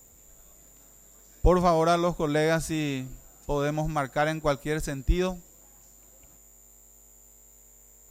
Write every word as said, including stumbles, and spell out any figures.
Por favor, a los colegas, si podemos marcar en cualquier sentido.